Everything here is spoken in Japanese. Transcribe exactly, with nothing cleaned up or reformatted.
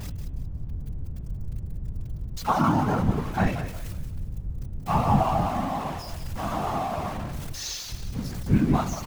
はい。ああ、ああ、します。